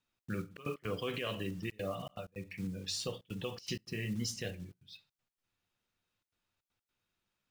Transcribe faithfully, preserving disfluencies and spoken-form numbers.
Le peuple regardait Dea avec une sorte d'anxiété mystérieuse.